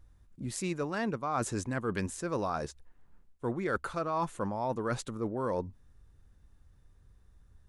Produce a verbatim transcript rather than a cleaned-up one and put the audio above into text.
You see, the land of Oz has never been civilized, for we are cut off from all the rest of the world.